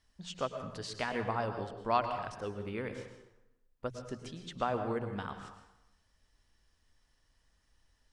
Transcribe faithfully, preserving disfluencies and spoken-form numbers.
instruct them to scatter Bibles broadcast over the earth, but to teach by word of mouth.